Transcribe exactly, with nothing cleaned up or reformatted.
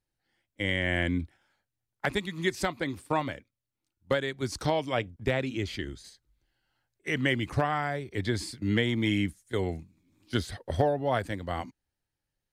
And I think you can get something from it. But it was called, like, Daddy Issues. It made me cry. It just made me feel just horrible. I think about